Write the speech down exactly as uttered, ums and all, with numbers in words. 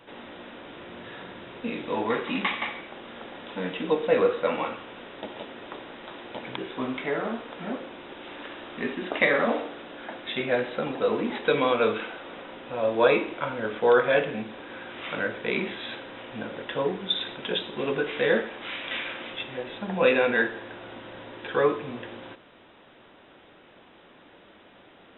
Here you go, Ricky. Why don't you go play with someone? Is this one Carol? No? This is Carol. She has some of the least amount of uh, white on her forehead and on her face and on her toes, just a little bit there. She has some white on her throat and